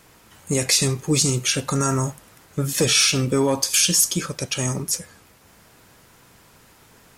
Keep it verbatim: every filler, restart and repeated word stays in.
Jak się później przekonano, wyższym był od wszystkich otaczających